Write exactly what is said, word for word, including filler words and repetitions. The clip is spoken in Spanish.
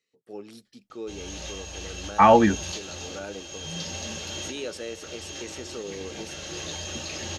político y ahí puedo tener más Ah, obvio. beneficio laboral, entonces, sí, o sea, es, es, es eso, es